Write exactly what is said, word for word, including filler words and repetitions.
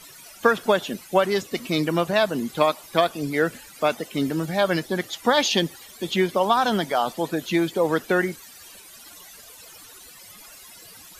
First question, what is the kingdom of heaven? He's talk, talking here about the kingdom of heaven. It's an expression that's used a lot in the Gospels. It's used over thirty